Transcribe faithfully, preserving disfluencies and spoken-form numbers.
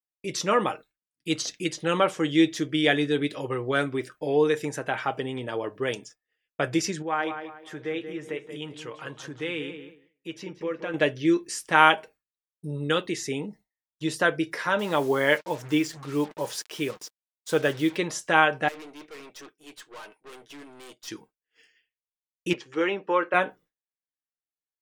it's normal. It's, it's normal for you to be a little bit overwhelmed with all the things that are happening in our brains. But this is why today is the intro. And today, it's important that you start noticing, you start becoming aware of this group of skills so that you can start diving deeper into each one when you need to. It's very important